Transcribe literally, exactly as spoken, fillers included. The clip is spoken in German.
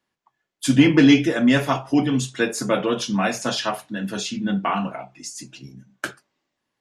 Zudem belegte er mehrfach Podiumsplätze bei deutschen Meisterschaften in verschiedenen Bahnrad-Disziplinen.